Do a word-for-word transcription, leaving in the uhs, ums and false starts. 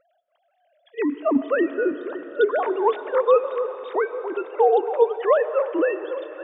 In some places, the ground was covered with the stalks of dried up leaves.